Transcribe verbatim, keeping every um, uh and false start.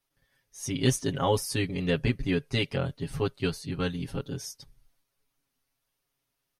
Sie ist in Auszügen in der Bibliotheca de Photios überliefert ist.